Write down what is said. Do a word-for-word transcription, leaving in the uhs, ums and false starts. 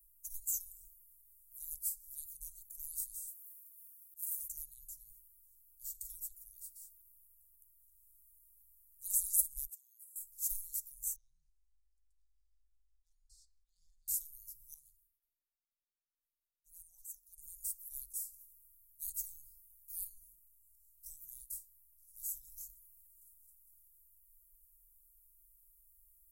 to ensure that the economic crisis doesn't turn into a security crisis. This is a matter of serious concern, and I have a serious warning. But I'm also convinced that NATO can provide the solution.